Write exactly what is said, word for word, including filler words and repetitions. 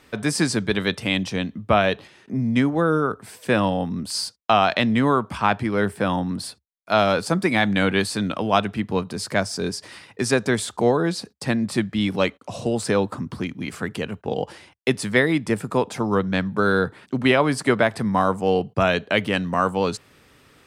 This is a bit of a tangent, but newer films uh, and newer popular films, uh, something I've noticed, and a lot of people have discussed this, is that their scores tend to be like wholesale completely forgettable. It's very difficult to remember. We always go back to Marvel, but again, Marvel is